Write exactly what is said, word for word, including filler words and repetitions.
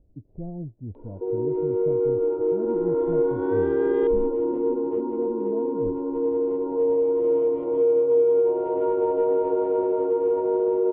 you challenged yourself to listen to something out of your comfort zone.